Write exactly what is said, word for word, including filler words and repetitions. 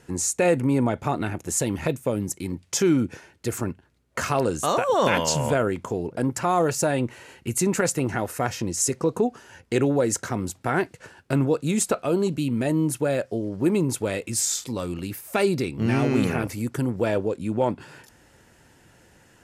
Instead, me and my partner have the same headphones in two different colors. Oh. That, that's very cool. And Tara saying, it's interesting how fashion is cyclical. It always comes back. And what used to only be menswear or women's wear is slowly fading. Mm. Now we have, you can wear what you want.